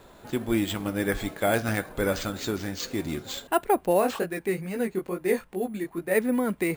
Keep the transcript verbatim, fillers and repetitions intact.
contribuir de maneira eficaz na recuperação de seus entes queridos. A proposta determina que o poder público deve manter